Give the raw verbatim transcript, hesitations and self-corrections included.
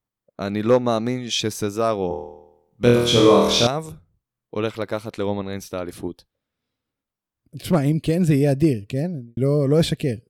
אני לא מאמין שסזארו, בטח שלא עכשיו, הולך לקחת לרומן ריינס את האליפות. תשמע, אם כן זה יהיה אדיר, כן? אני לא, לא אשקר.